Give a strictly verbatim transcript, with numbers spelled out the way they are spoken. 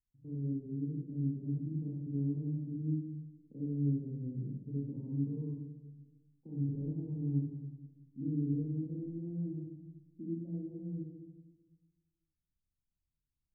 sobrevivir en una situación así eh, de pronto compleja como vivir de pronto en una isla allá